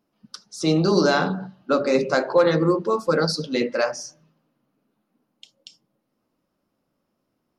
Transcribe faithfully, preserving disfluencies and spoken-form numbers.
Sin duda, lo que destacó en el grupo fueron sus letras.